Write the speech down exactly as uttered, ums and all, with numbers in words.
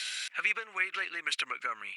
Have you been worried lately, Mister Montgomery?